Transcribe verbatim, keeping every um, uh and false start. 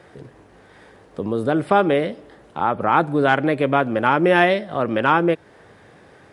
तो मुज़दलिफ़ा में आप रात गुजारने के बाद मिना में आए और मिना में